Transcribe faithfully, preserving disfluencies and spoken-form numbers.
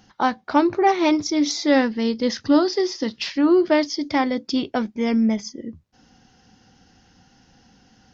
A comprehensive survey discloses the true versatility of their method.